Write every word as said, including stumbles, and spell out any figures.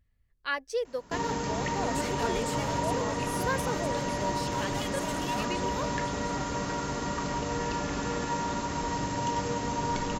ଆଜି ଦୋକାନ ବନ୍ଦ ଅଛି ବୋଲି ମୋର ବିଶ୍ୱାସ ହଉନି। ଆଜି ତ ଛୁଟି ବି ନୁହଁ।